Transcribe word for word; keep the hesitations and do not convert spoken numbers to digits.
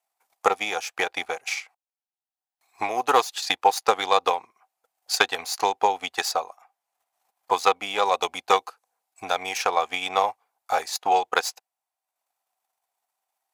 prvý až piaty verš. Múdrosť si postavila dom, sedem stĺpov vytesala. Pozabíjala dobytok, namiešala víno, aj stôl pre